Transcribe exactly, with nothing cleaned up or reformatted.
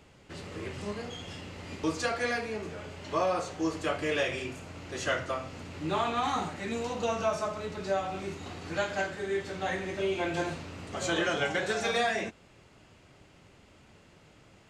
police चक के लै गई बस पुलिस चक के लै गई ते छड़ता ना ना इनू वो गल दस अपनी पंजाब दी जेड़ा करके रेट चंदा ही निकल लंदन अच्छा जेड़ा लंदन चल चलिया है